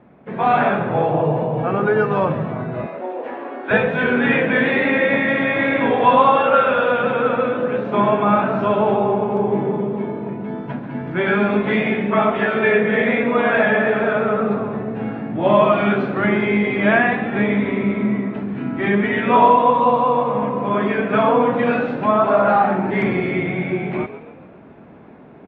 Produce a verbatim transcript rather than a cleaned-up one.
Cannot leave you alone. Let you lead me, waters, restore my soul. Fill me from your living well, waters free and clean. Give me, Lord, for you know just what I need.